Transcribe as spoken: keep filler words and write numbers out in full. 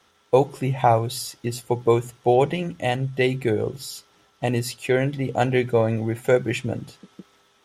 Oakley House is for both boarding and day girls, and is currently undergoing refurbishment.